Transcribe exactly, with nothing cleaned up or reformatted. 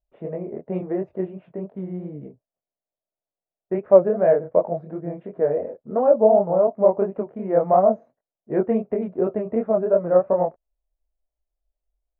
que nem, tem vezes que a gente tem que tem que fazer merda pra conseguir o que a gente quer. Não é bom, não é uma coisa que eu queria, mas eu tentei, eu tentei fazer da melhor forma